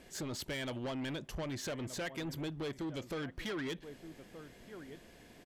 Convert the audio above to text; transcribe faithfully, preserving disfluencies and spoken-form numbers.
In a span of one minute, twenty-seven seconds, midway through the third period.